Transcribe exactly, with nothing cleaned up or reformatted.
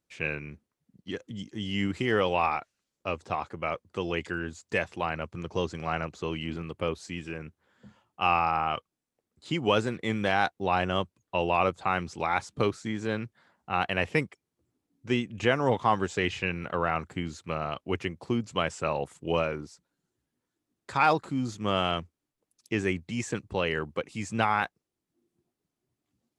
you, you hear a lot of talk about the Lakers' death lineup and the closing lineups they'll use in the postseason. Uh, he wasn't in that lineup a lot of times last postseason. Uh, and I think the general conversation around Kuzma, which includes myself, was Kyle Kuzma is a decent player, but he's not